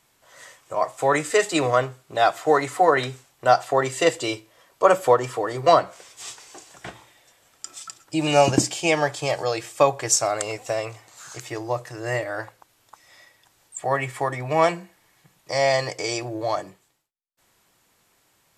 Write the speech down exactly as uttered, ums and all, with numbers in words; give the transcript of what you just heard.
Not forty fifty-one, not forty forty, not forty fifty, but a forty forty-one. Even though this camera can't really focus on anything, if you look there, forty forty-one and a one.